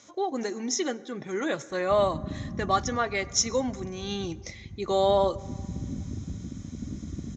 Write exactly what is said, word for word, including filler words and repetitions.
하고 근데 음식은 좀 별로였어요. 근데 마지막에 직원분이 이거